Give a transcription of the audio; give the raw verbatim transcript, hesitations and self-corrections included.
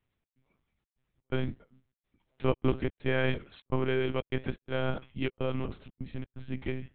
todo lo que sea sobre del paquete será llevado a nuestras misiones, así que